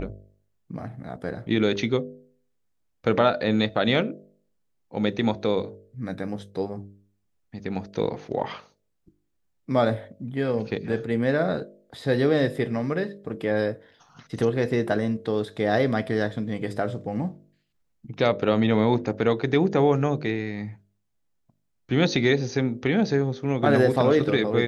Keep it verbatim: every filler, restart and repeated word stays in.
Bueno, me da pena. ídolo de chico. Pero para, ¿en español o metemos todo? Metemos todo. Metemos todo. Fuah. Vale, Es yo que, de primera, o sea, yo voy a decir nombres porque eh, si tengo que decir talentos que hay, Michael Jackson tiene que estar, supongo. claro, pero a mí no me gusta. Pero que te gusta a vos, ¿no? Que primero si querés hacer, primero hacemos uno que Vale, nos de gusta a nosotros favoritos, y después. favoritos.